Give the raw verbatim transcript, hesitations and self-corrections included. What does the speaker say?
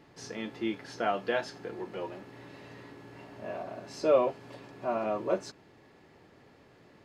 this antique style desk that we're building. Uh, so uh, let's